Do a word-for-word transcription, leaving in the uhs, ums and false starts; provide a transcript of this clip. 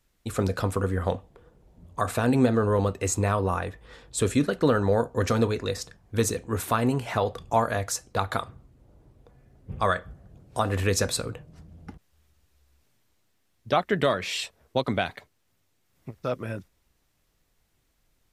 from the comfort of your home. Our founding member enrollment is now live, so if you'd like to learn more or join the waitlist, visit refining health r x dot com. All right, on to today's episode. Doctor Darsh, welcome back. What's up, man?